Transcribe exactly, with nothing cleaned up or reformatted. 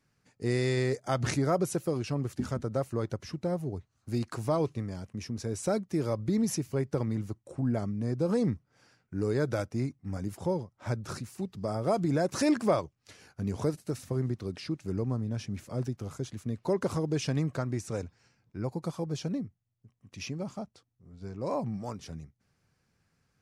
הבחירה בספר הראשון בפתיחת הדף לא הייתה פשוטה עבורי, ועקבה אותי מעט, משום שהשגתי רבים מספרי תרמיל וכולם נהדרים. לא ידעתי מה לבחור. הדחיפות בערה בי להתחיל כבר. אני אוחזת את הספרים בהתרגשות ולא מאמינה שמפעל זה התרחש לפני כל כך הרבה שנים כאן בישראל. לא כל כך הרבה שנים. תשעים ואחת. זה לא המון שנים.